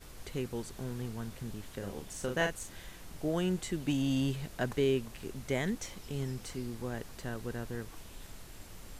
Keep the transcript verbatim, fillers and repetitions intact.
tables only, one can be filled. So that's going to be a big dent into what uh, what other